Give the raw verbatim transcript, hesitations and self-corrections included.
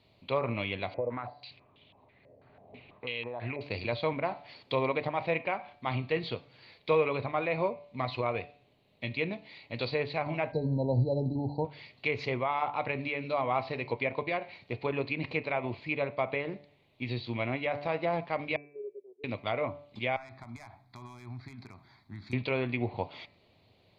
entorno y en las formas eh, de las luces y la sombra, todo lo que está más cerca, más intenso. Todo lo que está más lejos, más suave. ¿Entiendes? Entonces esa es una tecnología del dibujo que se va aprendiendo a base de copiar, copiar. Después lo tienes que traducir al papel y se suma, ¿no? Ya está, ya es cambiar. Claro, ya es cambiar. Todo es un filtro. El filtro del dibujo.